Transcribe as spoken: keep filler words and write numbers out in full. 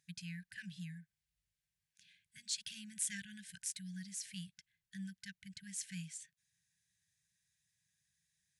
My dear, come here." Then she came and sat on a footstool at his feet and looked up into his face.